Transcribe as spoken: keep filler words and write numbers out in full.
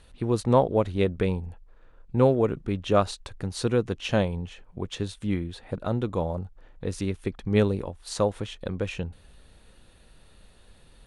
He was not what he had been, nor would it be just to consider the change which his views had undergone as the effect merely of selfish ambition.